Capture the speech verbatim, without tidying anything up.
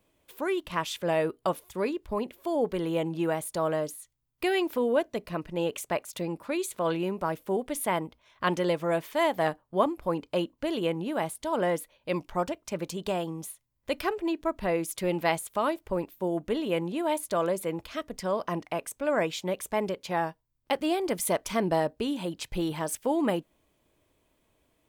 free cash flow of three point four billion U S dollars. Going forward, the company expects to increase volume by four percent and deliver a further one point eight billion U S dollars in productivity gains. The company proposed to invest five point four billion U S dollars in capital and exploration expenditure. At the end of September, B H P has four major